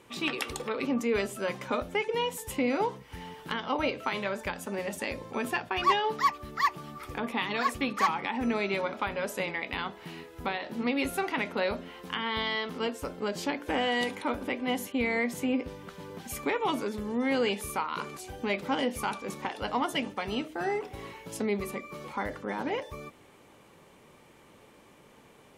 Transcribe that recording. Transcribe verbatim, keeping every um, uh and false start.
Actually, what we can do is the coat thickness too. Uh, oh wait, Findo's got something to say. What's that, Findo? Okay, I don't speak dog. I have no idea what Findo's saying right now, but maybe it's some kind of clue. Um, let's let's check the coat thickness here. See, Squibbles is really soft, like probably the softest pet, like almost like bunny fur. So maybe it's like part rabbit.